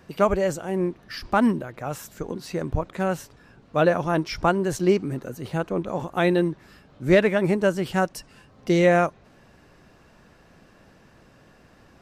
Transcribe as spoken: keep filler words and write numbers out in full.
Ich glaube, der ist ein spannender Gast für uns hier im Podcast, weil er auch ein spannendes Leben hinter sich hat und auch einen Werdegang hinter sich hat, der